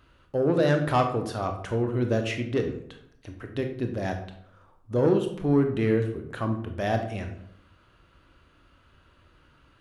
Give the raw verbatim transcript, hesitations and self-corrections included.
Old Aunt Cockletop told her that she didn't, and predicted that those poor dears would come to bad end.